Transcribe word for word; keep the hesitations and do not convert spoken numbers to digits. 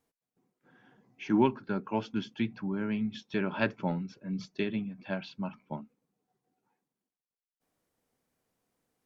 She walked across the street wearing stereo headphones and staring at her smartphone.